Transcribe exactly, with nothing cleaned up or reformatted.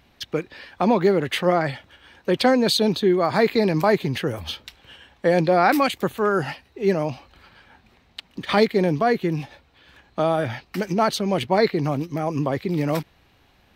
but I'm gonna give it a try. They turned this into uh, hiking and biking trails, and uh, I much prefer, you know, hiking and biking, uh, not so much biking on mountain biking, you know.